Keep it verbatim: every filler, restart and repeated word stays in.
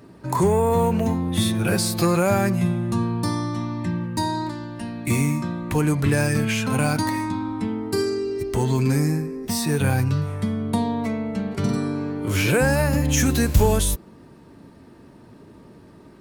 комусь в ресторані і полюбляєш раки і полуниці ранні. Вже чути пост